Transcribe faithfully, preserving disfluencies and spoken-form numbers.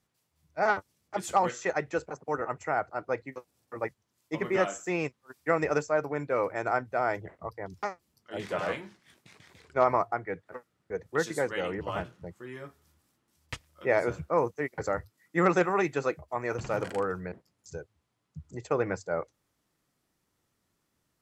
Ah, I'm, oh shit! I just passed the border. I'm trapped. I'm like you. Like it oh could be God. that scene where you're on the other side of the window and I'm dying here. Okay, I'm. Are I'm you dying? No, I'm. I'm good. I'm good. Where'd you guys go? You're behind. For you. Oh, yeah, it was. Oh, there you guys are. You were literally just like on the other side of the border and missed it. You totally missed out.